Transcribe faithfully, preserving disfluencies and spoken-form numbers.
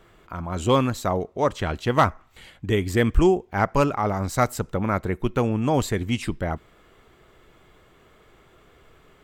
Amazon sau orice altceva. De exemplu, Apple a lansat săptămâna trecută un nou serviciu pe